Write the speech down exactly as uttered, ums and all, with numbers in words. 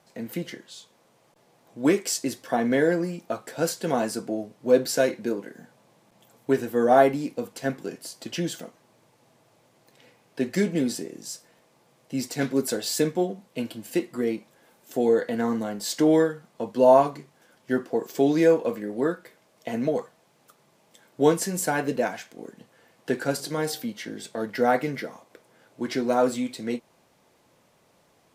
and features. Wix is primarily a customizable website builder with a variety of templates to choose from. The good news is these templates are simple and can fit great for an online store, a blog, your portfolio of your work, and more. Once inside the dashboard, the customized features are drag and drop, which allows you to make